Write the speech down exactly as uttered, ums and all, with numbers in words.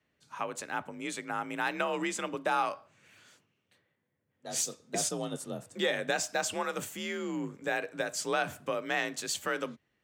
how it's in Apple Music now. I mean, I know Reasonable Doubt. That's a, that's the one that's left. Yeah, that's that's one of the few that that's left. But man, just for the